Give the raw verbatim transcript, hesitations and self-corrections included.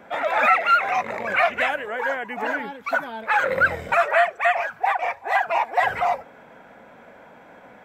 She got it right there, I do believe. She got it. She got it.